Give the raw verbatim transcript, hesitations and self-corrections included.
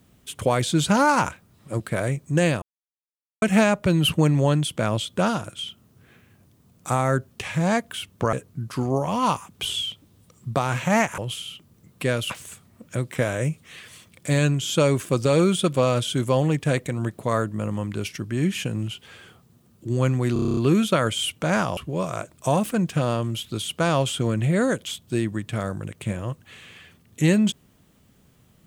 It's twice as high. Okay, now, what happens when one spouse dies? Our tax bracket drops by half. Guess, okay. And so for those of us who've only taken required minimum distributions, when we lose our spouse, what? Oftentimes the spouse who inherits the retirement account ends